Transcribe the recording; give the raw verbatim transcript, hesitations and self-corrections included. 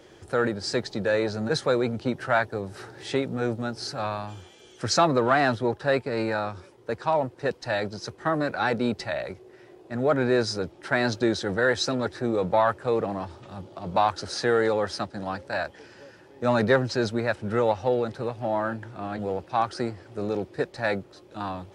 thirty to sixty days, and this way we can keep track of sheep movements. Uh, for some of the rams, we'll take a, uh, they call them pit tags. It's a permanent I D tag. And what it is, a transducer, very similar to a barcode on a, a, a box of cereal or something like that. The only difference is we have to drill a hole into the horn. Uh, we'll epoxy the little pit tag uh,